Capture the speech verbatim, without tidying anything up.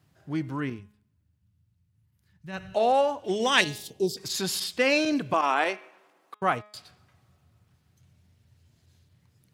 we breathe. That all life is sustained by Christ.